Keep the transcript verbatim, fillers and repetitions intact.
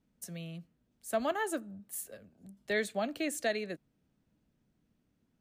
to me. Someone has a, there's one case study that